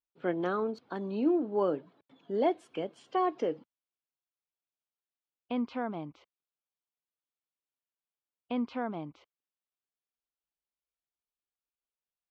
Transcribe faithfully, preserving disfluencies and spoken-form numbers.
pronounce a new word. Let's get started. Interment. Interment.